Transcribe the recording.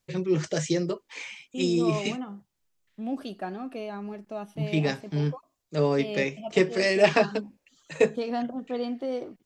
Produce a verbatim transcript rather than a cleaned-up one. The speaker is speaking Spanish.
ejemplo, lo está haciendo. Sí, y... o, bueno, Mújica, ¿no? Que ha muerto hace, Mújica. hace poco. Mm. Oh, eh, qué pena. Qué gran referente